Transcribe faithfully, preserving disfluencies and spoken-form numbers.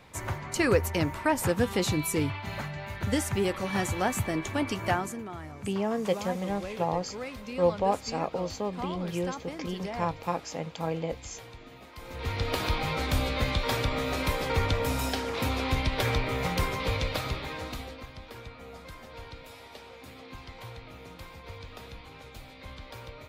to its impressive efficiency. This vehicle has less than twenty thousand miles. Beyond the terminal floors, robots are also being used to clean car parks and toilets.